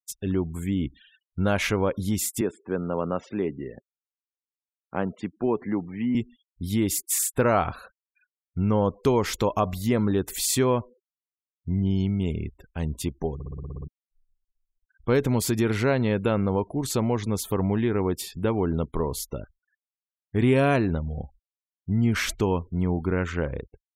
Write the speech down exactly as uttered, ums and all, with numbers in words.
любви, нашего естественного наследия. Антипод любви есть страх, но то, что объемлет все, не имеет антипода. Поэтому содержание данного курса можно сформулировать довольно просто. Реальному ничто не угрожает.